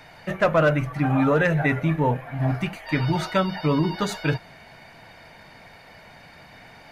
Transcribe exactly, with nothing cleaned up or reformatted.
Está para distribuidores de tipo boutique que buscan productos prestigiosos.